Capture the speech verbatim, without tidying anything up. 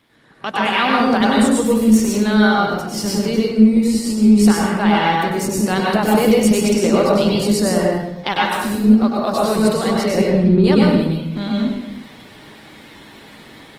Og der er jo nogle utrolige scener, og det, det er det nye, nye sang, der er. Det er sådan, der, der er flere tekster, de laver, som egentlig synes er, er ret fine, og også får historien til at give mere mening.